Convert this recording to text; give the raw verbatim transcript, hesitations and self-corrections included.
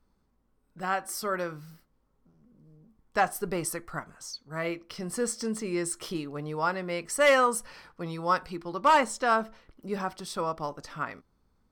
That's sort of, that's the basic premise, right? Consistency is key. When you want to make sales, when you want people to buy stuff, you have to show up all the time.